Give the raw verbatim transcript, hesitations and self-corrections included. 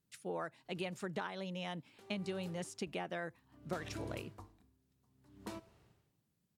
for, again, for dialing in and doing this together virtually.